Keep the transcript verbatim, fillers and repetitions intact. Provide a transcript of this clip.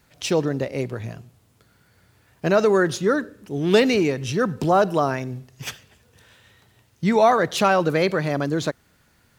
children to Abraham. In other words, your lineage, your bloodline, you are a child of Abraham, and there's a